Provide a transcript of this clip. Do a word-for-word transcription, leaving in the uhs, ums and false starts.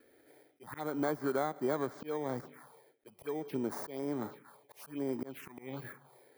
You haven't measured up. You ever feel like the guilt and the shame of sinning against the Lord?